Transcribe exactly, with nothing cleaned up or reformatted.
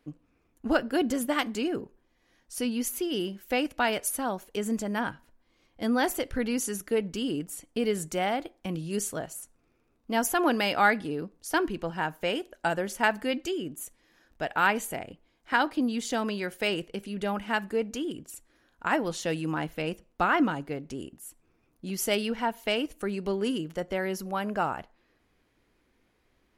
What good does that do? So you see, faith by itself isn't enough. Unless it produces good deeds, it is dead and useless. Now someone may argue, some people have faith, others have good deeds. But I say, how can you show me your faith if you don't have good deeds? I will show you my faith by my good deeds. You say you have faith, for you believe that there is one God.